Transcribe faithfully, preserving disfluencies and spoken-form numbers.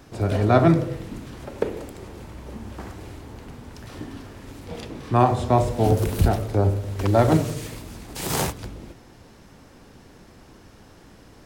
to eleven. Mark's Gospel, chapter eleven.